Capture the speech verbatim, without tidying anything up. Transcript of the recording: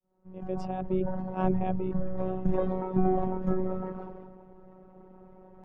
If it's happy, I'm happy.